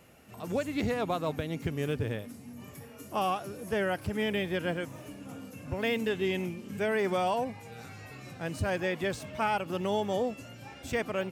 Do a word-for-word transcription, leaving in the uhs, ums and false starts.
What did you hear about the Albanian community here? Uh, they're a community that have blended in very well, and so they're just part of the normal Shepparton